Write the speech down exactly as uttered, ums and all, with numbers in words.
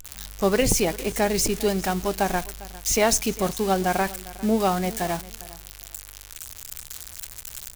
Pobreziak ekarri zituen kanpotarrak, zehazki portugaldarrak, muga honetara.